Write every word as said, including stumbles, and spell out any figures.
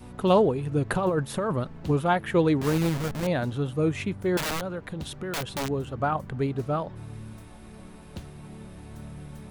Chloe, the colored servant, was actually wringing her hands as though she feared another conspiracy was about to be developed.